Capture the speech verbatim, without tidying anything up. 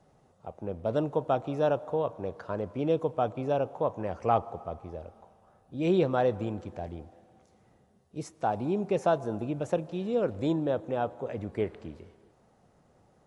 अपने बदन को पाकीज़ा रखो, अपने खाने पीने को पाकीज़ा रखो, अपने अखलाक को पाकीज़ा रखो। यही हमारे दीन की तालीम है। इस तालीम के साथ ज़िंदगी बसर कीजिए और दीन में अपने आप को एजुकेट कीजिए।